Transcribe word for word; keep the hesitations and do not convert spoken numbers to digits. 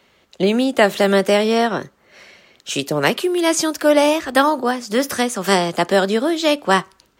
Limite ta flamme intérieure. Je suis ton accumulation de colère, d'angoisse, de stress, enfin, t'as peur du rejet, quoi.